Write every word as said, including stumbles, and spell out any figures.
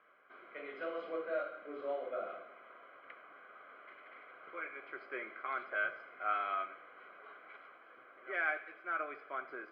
Can you tell us what that was all about? Quite an interesting contest. Um, yeah, it's not always fun to